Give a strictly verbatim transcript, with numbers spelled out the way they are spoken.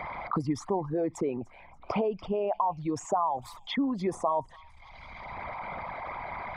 because you're still hurting. Take care of yourself. Choose yourself.